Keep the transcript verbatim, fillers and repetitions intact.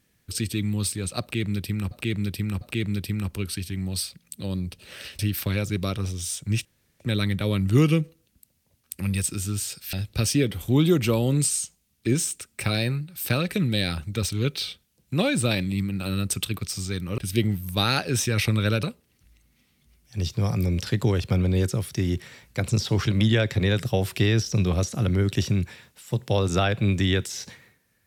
berücksichtigen muss, die das abgebende Team noch abgebende Team noch abgebende Team noch berücksichtigen muss. Und die vorhersehbar, dass es nicht mehr lange dauern würde. Und jetzt ist es passiert. Julio Jones ist kein Falcon mehr. Das wird neu sein, ihn in einem Trikot zu sehen, oder? Deswegen war es ja schon relativ. Ja, nicht nur an einem Trikot. Ich meine, wenn du jetzt auf die ganzen Social-Media-Kanäle drauf gehst und du hast alle möglichen Football-Seiten, die jetzt